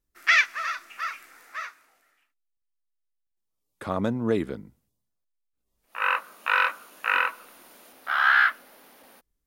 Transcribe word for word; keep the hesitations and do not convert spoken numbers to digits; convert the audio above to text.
Common raven.